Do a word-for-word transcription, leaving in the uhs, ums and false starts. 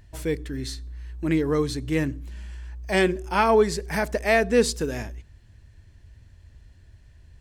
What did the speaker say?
victories when he arose again. And I always have to add this to that.